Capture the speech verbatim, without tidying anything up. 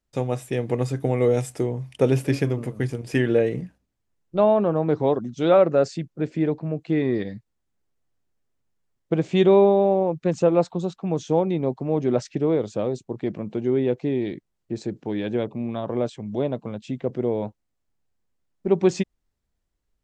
Pasó más tiempo, no sé cómo lo veas tú. Tal vez estoy siendo un poco Mm, insensible ahí. No, no, no, mejor. Yo la verdad sí prefiero como que, prefiero pensar las cosas como son y no como yo las quiero ver, ¿sabes? Porque de pronto yo veía que, que se podía llevar como una relación buena con la chica, pero, pero pues sí.